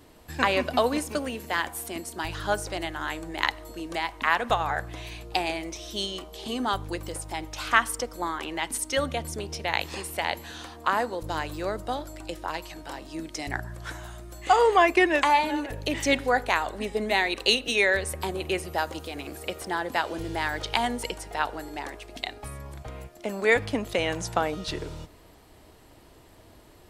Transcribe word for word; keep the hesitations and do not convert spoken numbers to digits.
I have always believed that since my husband and I met. We met at a bar, and he came up with this fantastic line that still gets me today. He said, "I will buy your book if I can buy you dinner." Oh my goodness. And it. it did work out. We've been married eight years, and it is about beginnings. It's not about when the marriage ends, it's about when the marriage begins. And where can fans find you?